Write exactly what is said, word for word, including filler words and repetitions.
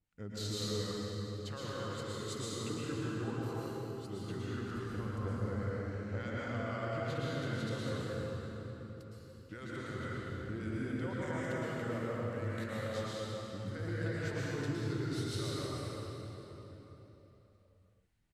It's uh, Charles. It's the junior report. It's the junior report. And uh, just just just you don't have to make it up because they actually do this stuff.